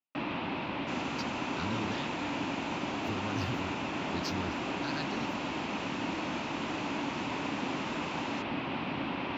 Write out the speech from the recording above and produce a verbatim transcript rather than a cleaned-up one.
I know that. For whatever it's worth. I, I do.